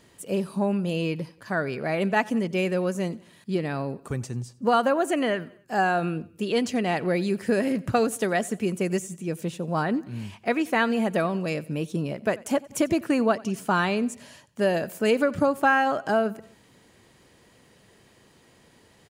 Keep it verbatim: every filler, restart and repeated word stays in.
It's a homemade curry, right? And back in the day, there wasn't, you know... Quinton's. Well, there wasn't a um, the internet where you could post a recipe and say, this is the official one. Mm. Every family had their own way of making it. But t- typically what defines the flavor profile of